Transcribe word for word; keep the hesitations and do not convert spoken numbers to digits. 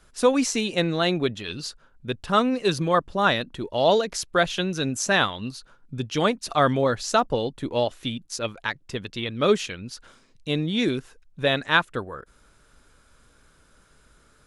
So we see in languages, the tongue is more pliant to all expressions and sounds, the joints are more supple to all feats of activity and motions, in youth than afterward.